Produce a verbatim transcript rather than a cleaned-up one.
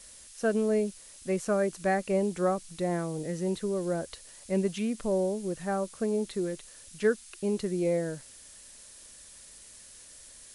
Suddenly, they saw its back end drop down as into a rut, and the G-pole, with Hal clinging to it, jerk into the air.